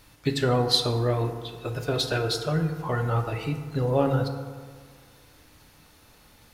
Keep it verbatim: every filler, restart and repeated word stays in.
Peter also wrote the first ever story for another hit, Nirvana.